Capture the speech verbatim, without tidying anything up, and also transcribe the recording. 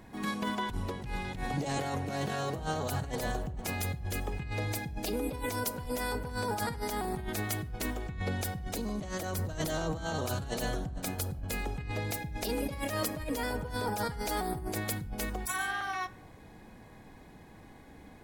inda rabbana ba wahala, inda rabbana ba wahala, inda rabbana ba wahala, inda rabbana ba wahala.